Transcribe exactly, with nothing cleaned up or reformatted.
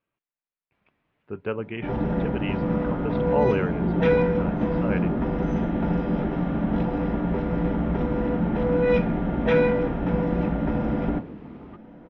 The delegation's activities encompassed all areas of organized society.